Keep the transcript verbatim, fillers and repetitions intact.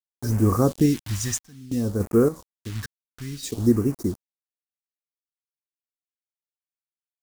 de râper des estaminets à vapeur pour grimper sur des briquets.